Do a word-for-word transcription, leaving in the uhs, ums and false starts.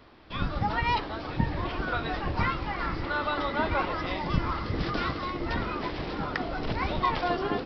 砂場の中でね。